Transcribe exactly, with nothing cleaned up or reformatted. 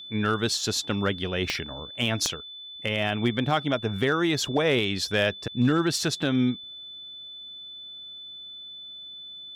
nervous system regulation, or ANSWER. And we've been talking about the various ways that nervous system